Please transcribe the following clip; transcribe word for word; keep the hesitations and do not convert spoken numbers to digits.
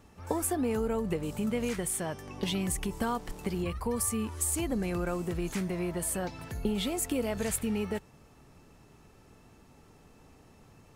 osem evrov devetindevetdeset, ženski top, trije kosi, sedem evrov devetindevetdeset in ženski rebrasti neder